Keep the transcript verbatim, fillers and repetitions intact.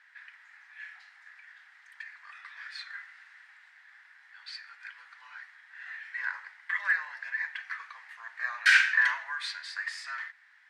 Take a look closer. You'll see what they look like. Now, I'm probably only going to have to cook them for about an hour since they soak